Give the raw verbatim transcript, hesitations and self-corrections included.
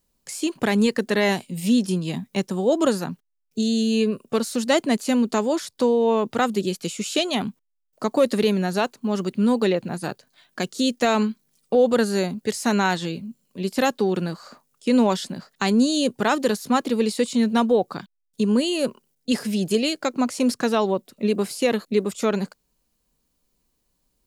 Ксим про некоторое видение этого образа и порассуждать на тему того, что, правда, есть ощущение, какое-то время назад, может быть, много лет назад, какие-то образы персонажей литературных, киношных, они, правда, рассматривались очень однобоко. И мы их видели, как Максим сказал, вот либо в серых, либо в черных